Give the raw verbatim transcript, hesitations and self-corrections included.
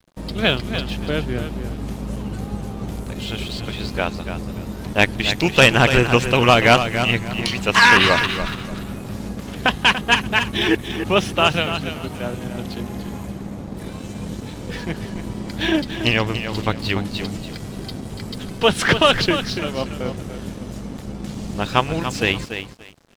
Wiem, wiem, się pojawiłem. Także wszystko się zgadza. Jakbyś Jak tutaj się nagle tutaj dostał laga, niech głowica strzeliła. Postaram się specjalnie na ciebie. Nie miałbym kurwa gdzie udział. Podskoczyć trzeba pewnie. Na hamulce i...